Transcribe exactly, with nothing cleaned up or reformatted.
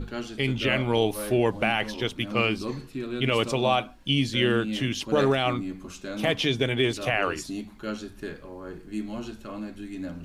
in general for backs, just because, you know, it's a lot easier to spread around catches than it is carries.